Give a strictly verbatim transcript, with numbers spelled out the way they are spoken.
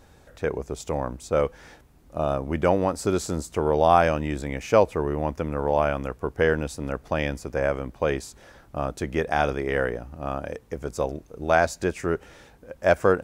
hit with a storm. So uh, we don't want citizens to rely on using a shelter. We want them to rely on their preparedness and their plans that they have in place uh, to get out of the area. Uh, if it's a last-ditch effort